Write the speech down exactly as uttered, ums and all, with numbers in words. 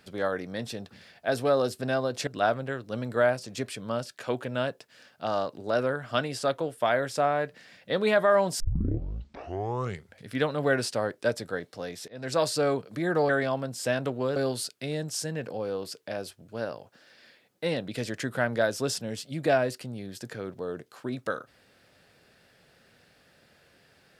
as we already mentioned, as well as vanilla, lavender, lemongrass, Egyptian musk, coconut, uh, leather, honeysuckle, fireside, and we have our own pine. If you don't know where to start, that's a great place. And there's also beard oil, cherry almond, sandalwood oils, and scented oils as well. And because you're True Crime Guys listeners, you guys can use the code word CREEPER.